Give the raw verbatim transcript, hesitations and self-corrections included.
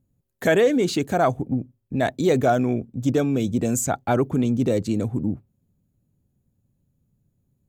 Kare mai shekara huɗu na iya gano gidan mai gidansa a rukunin gidaje na huɗu.